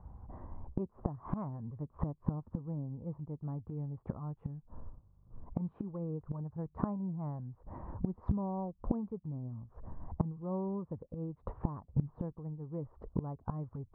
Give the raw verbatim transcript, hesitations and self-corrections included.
It's the hand that sets off the ring, isn't it, my dear Mister Archer? And she waves one of her tiny hands with small, pointed nails and rolls of aged fat encircling the wrist like ivory